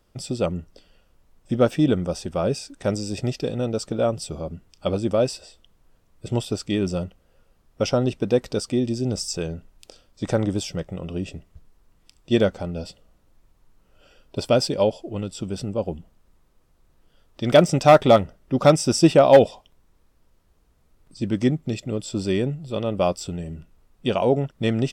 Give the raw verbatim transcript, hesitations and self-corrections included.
zusammen. Wie bei vielem, was sie weiß, kann sie sich nicht erinnern, das gelernt zu haben. Aber sie weiß es. Es muss das Gel sein. Wahrscheinlich bedeckt das Gel die Sinneszellen. Sie kann gewiss schmecken und riechen. Jeder kann das. Das weiß sie auch, ohne zu wissen, warum. Den ganzen Tag lang. Du kannst es sicher auch. Sie beginnt nicht nur zu sehen, sondern wahrzunehmen. Ihre Augen nehmen nicht